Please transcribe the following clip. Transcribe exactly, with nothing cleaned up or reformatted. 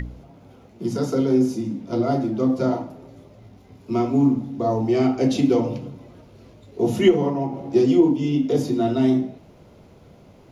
His Excellency Alhaji Doctor Mahmoud Bawumia Echidom. Ofri hono ya yubi esinanai